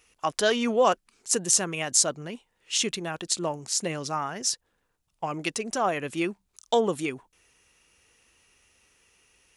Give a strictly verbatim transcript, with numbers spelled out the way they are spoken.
"I'll tell you what," said the Psammead suddenly, shooting out its long snail's eyes. "I'm getting tired of you. All of you."